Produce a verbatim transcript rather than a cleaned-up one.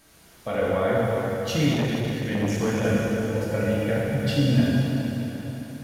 Paraguay, Chile, Venezuela, Costa Rica y China.